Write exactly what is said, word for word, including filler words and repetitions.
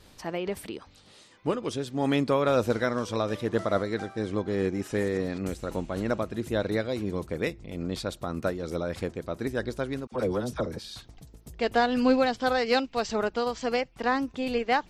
de aire frío. Bueno, pues es momento ahora de acercarnos a la D G T para ver qué es lo que dice nuestra compañera Patricia Arriaga y lo que ve en esas pantallas de la D G T. Patricia, ¿qué estás viendo por ahí? Buenas tardes. ¿Qué tal? Muy buenas tardes, John. Pues sobre todo se ve tranquilidad